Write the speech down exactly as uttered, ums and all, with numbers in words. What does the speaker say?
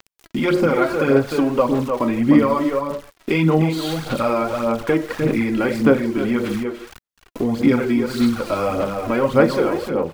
die eerste regte Sondag van die nuwe jaar, en ons uh, uh, kyk en luister en beleef ons erediens uh, by ons huise.